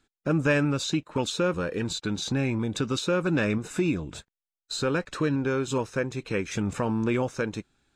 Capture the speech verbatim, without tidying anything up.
and then the S Q L Server instance name into the server name field. Select Windows Authentication from the Authentic